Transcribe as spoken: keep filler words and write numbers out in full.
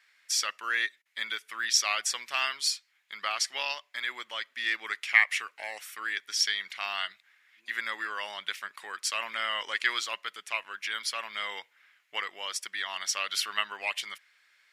separate into three sides sometimes in basketball, and it would like be able to capture all three at the same time, even though we were all on different courts. So I don't know, like it was up at the top of our gym, so I don't know what it was, to be honest. I just remember watching the